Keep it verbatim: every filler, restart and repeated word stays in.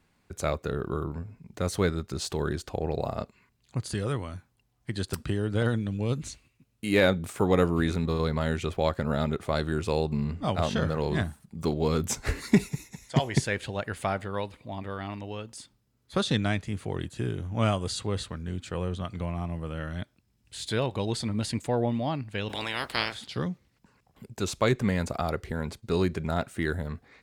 it's out there, or that's the way that the story is told a lot. What's the other way? He just appeared there in the woods? Yeah, for whatever reason, Billy Myers just walking around at five years old and oh, out sure. in the middle yeah. of the woods. It's always safe to let your five-year-old wander around in the woods. Especially in nineteen forty-two. Well, the Swiss were neutral. There was nothing going on over there, right? Still, go listen to Missing four one one, available in the archives. True. Despite the man's odd appearance, Billy did not fear him.